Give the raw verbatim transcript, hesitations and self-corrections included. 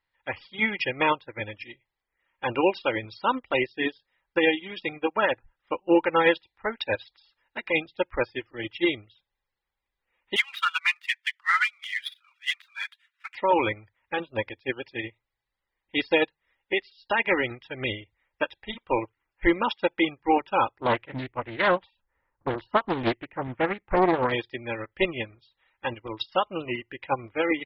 a huge amount of energy, and also in some places they are using the web for organized protests against oppressive regimes. He also lamented the growing use of the internet for trolling and negativity. He said, "It's staggering to me that people who must have been brought up like anybody else will suddenly become very polarized in their opinions and will suddenly become very